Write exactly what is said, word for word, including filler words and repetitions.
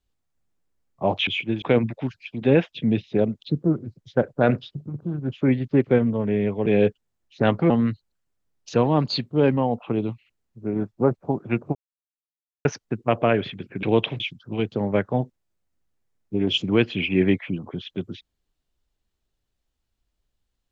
Alors, je suis quand même beaucoup sud-est, mais c'est un petit peu, ça, ça a un petit peu plus de solidité quand même dans les relais. C'est un peu, hum, c'est vraiment un petit peu aimant entre les deux. Je, ouais, je trouve, je trouve que c'est peut-être pas pareil aussi, parce que tu retrouves, j'ai toujours été en vacances, et le sud-ouest, j'y ai vécu, donc c'est peut-être aussi.